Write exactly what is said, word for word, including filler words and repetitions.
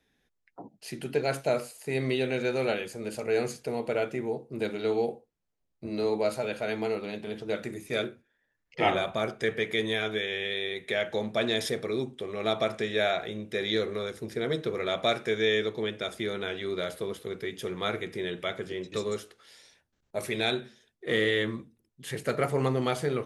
Si tú te gastas cien millones de dólares en desarrollar un sistema operativo, desde luego no vas a dejar en manos de la inteligencia artificial la Claro, parte pequeña de, que acompaña ese producto, no la parte ya interior, no de funcionamiento, pero la parte de documentación, ayudas, todo esto que te he dicho, el marketing, el packaging, sí, sí, todo esto. Al final, eh, se está transformando más en los